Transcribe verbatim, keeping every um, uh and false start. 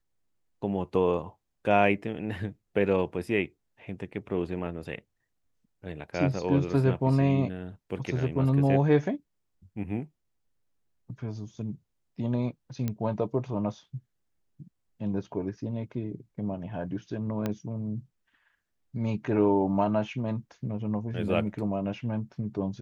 como todo, cada ítem, pero pues sí hay gente que produce más, no sé, en la Si casa, es que usted otros en se la pone, oficina, porque usted no se hay más pone en que modo hacer. jefe, Ujú. pues usted tiene cincuenta personas en las cuales tiene que, que manejar y usted no es un micromanagement, no es una oficina de Exacto. micromanagement, entonces